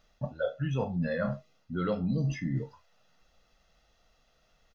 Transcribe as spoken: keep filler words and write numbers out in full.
la plus ordinaire de leur monture.